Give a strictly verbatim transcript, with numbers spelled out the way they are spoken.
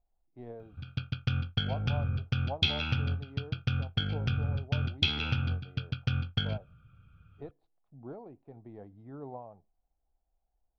is one month, one month during the year. Some people it's only one weekend during the year, but it really can be a year-long